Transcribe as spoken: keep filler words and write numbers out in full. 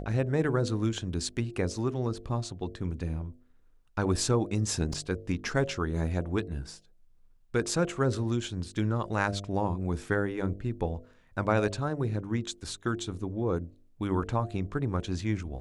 I had made a resolution to speak as little as possible to Madame. I was so incensed at the treachery I had witnessed. But such resolutions do not last long with very young people, and by the time we had reached the skirts of the wood, we were talking pretty much as usual.